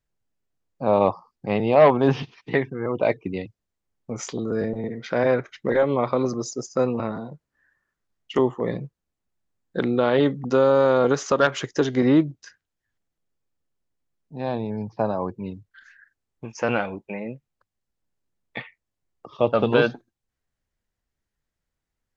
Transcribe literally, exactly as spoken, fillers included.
اه يعني اه بنسبة تسعين في المية متأكد يعني. اصل مش عارف، مش بجمع خالص، بس استنى هشوفه يعني. اللعيب ده لسه رايح بشكتاش جديد. يعني من سنة أو اتنين. من سنة أو اتنين. خط طب نص.